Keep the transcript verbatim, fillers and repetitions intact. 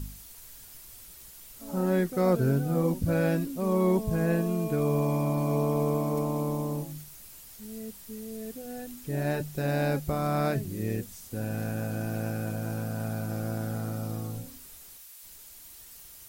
I've got an open, open door. It didn't get there by itself.